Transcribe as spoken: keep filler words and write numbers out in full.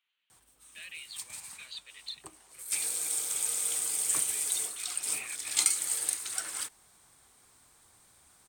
That is one possibility.